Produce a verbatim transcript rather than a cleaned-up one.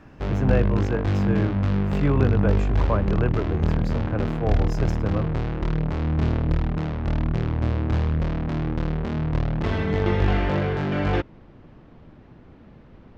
This enables it to fuel innovation quite deliberately through some kind of formal system.